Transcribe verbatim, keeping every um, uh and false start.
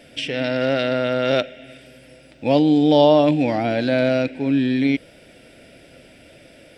يشاء والله على كل